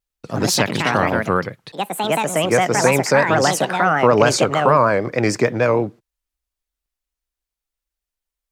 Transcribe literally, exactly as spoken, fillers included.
on the, the second, second trial, trial verdict. verdict. He gets the same he gets sentence, the same, gets the same sentence for a lesser crime, for a lesser crime, and he's get no